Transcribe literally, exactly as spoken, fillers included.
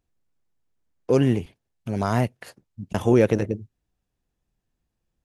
قول لي، انا معاك. انت اخويا كده كده.